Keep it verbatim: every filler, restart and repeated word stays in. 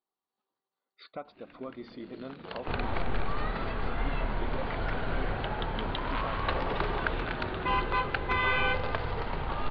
Statt der vorgesehenen Aufnahme